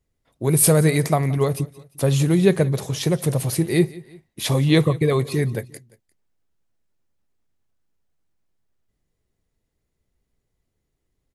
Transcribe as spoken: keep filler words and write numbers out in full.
ولسه بادئ يطلع من دلوقتي. فالجيولوجيا كانت بتخش لك في تفاصيل ايه، شيقه كده وتشدك.